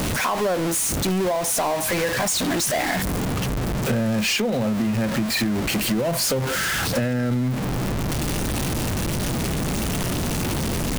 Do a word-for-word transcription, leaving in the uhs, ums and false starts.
problems do you all solve for your customers there? Uh, sure, I'll be happy to kick you off. So, um,